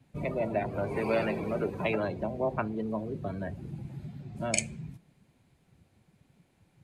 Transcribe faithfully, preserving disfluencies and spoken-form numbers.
Cái ben đạp rờ xê bê này cũng nó được thay rồi chống bó phanh trên con clip mình này. À.